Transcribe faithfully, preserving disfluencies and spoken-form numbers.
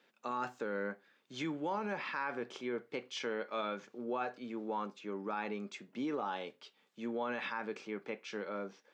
author, you want to have a clear picture of what you want your writing to be like. You want to have a clear picture of